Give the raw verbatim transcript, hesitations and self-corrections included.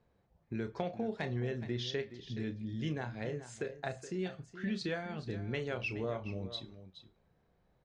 Le concours annuel d'échecs de Linares attire plusieurs des meilleurs joueurs mondiaux.